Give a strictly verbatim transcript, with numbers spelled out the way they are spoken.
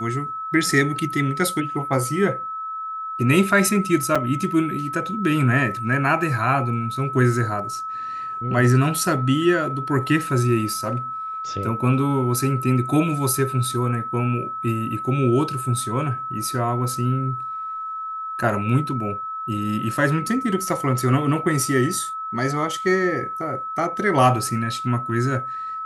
Hoje eu percebo que tem muitas coisas que eu fazia que nem faz sentido, sabe? E tipo, e tá tudo bem, né? Tipo, não é nada errado, não são coisas erradas. Mas eu Uhum. não sabia do porquê fazia isso, sabe? Então, Sim. quando você entende como você funciona e como, e, e como o outro funciona, isso é algo assim, cara, muito bom. E, e faz muito sentido o que você está falando. Assim, eu não, eu não conhecia isso, mas eu acho que é- tá, tá atrelado, assim, né? Acho que uma coisa